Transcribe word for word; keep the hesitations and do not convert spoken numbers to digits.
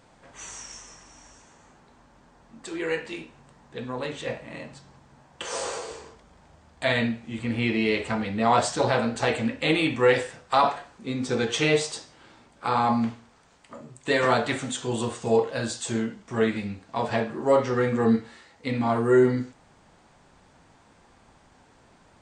until you're empty, then release your hands. And you can hear the air come in. Now I still haven't taken any breath up into the chest. Um, there are different schools of thought as to breathing. I've had Roger Ingram in my room